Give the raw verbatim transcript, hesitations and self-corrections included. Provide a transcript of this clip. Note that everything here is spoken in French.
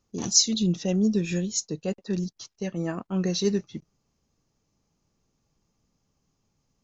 Issu d'une famille de juristes catholiques terriens engagés depuis